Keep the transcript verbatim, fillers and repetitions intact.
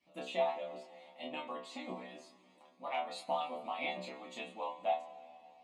the shadows. And number two is when I respond with my answer, which is, well, that's